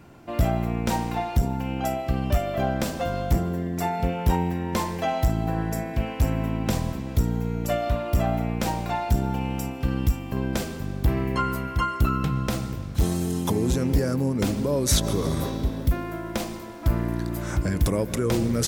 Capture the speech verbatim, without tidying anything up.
Così andiamo nel bosco, è proprio una